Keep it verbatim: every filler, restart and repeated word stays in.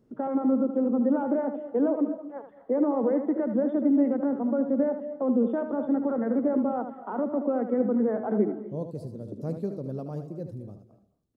ಕಾರಣ ಅನ್ನೋದು ತಿಳಿದು ಬಂದಿಲ್ಲ. ಆದ್ರೆ ಎಲ್ಲ ಒಂದು ಏನೋ ವೈಯಕ್ತಿಕ ದ್ವೇಷದಿಂದ ಈ ಘಟನೆ ಸಂಭವಿಸಿದೆ, ಒಂದು ವಿಷಯ ಪ್ರಾಶನ ಕೂಡ ನಡೆದಿದೆ ಎಂಬ ಆರೋಪ ಕೇಳಿ ಬಂದಿದೆ. Arvind. Okay Siddaraju, thank you. ತಮ್ಮೆಲ್ಲ ಮಾಹಿತಿಗೆ ಧನ್ಯವಾದ.